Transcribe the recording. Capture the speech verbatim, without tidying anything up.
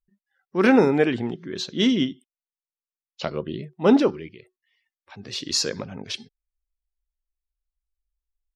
우리는 은혜를 힘입기 위해서 이 작업이 먼저 우리에게 반드시 있어야만 하는 것입니다.